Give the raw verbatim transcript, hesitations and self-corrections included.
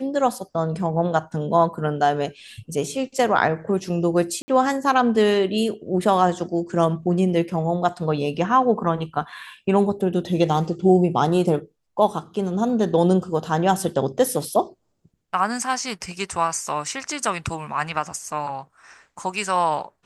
힘들었었던 경험 같은 거, 그런 다음에 이제 실제로 알코올 중독을 치료한 사람들이 오셔가지고 그런 본인들 경험 같은 거 얘기하고 그러니까 이런 것들도 되게 나한테 도움이 많이 될 것 같기는 한데 너는 그거 다녀왔을 때 어땠었어? 나는 사실 되게 좋았어. 실질적인 도움을 많이 받았어. 거기서